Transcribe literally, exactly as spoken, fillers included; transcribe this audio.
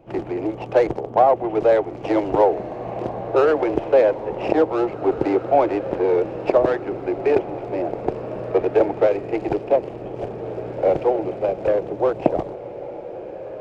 in each table. While we were there with Jim Rowe, Irwin said that Shivers would be appointed to charge of the businessmen for the Democratic ticket of Texas. Uh, told us that there at the workshop.